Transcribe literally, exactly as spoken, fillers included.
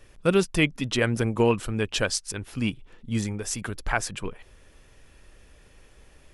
Let us take the gems and gold from their chests and flee, using the secret passageway.